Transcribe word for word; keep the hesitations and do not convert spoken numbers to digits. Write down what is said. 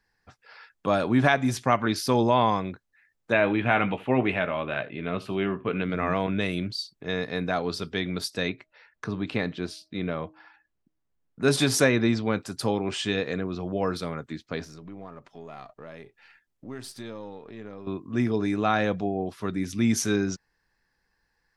But we've had these properties so long that we've had them before we had all that, you know, so we were putting them in our own names, and, and that was a big mistake, because we can't just, you know, let's just say these went to total shit and it was a war zone at these places and we wanted to pull out, right? We're still, you know, legally liable for these leases.